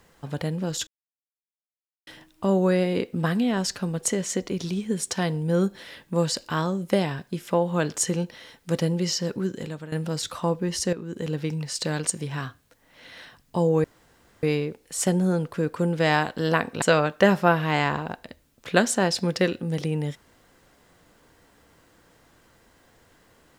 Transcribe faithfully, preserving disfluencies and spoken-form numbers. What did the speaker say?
og hvordan vores Og øh, mange af os kommer til at sætte et lighedstegn med vores eget værd i forhold til, hvordan vi ser ud, eller hvordan vores kroppe ser ud, eller hvilken størrelse vi har. Og øh, sandheden kunne jo kun være langt. Så derfor har jeg plus size model Malene